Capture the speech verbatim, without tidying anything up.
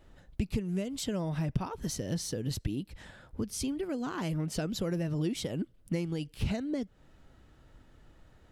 The conventional hypothesis, so to speak, would seem to rely on some sort of evolution, namely chemical